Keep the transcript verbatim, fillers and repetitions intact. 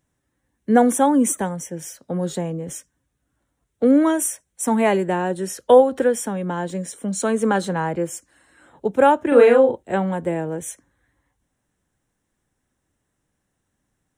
não são instâncias homogêneas. Umas são realidades, outras são imagens, funções imaginárias. O próprio eu é uma delas.